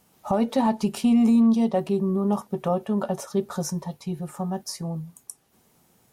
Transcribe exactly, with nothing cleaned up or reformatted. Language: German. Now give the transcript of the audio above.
Heute hat die Kiellinie dagegen nur noch Bedeutung als repräsentative Formation.